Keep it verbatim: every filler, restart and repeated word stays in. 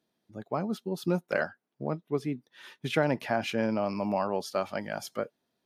Like, why was Will Smith there? What was he? He's trying to cash in on the Marvel stuff, I guess. But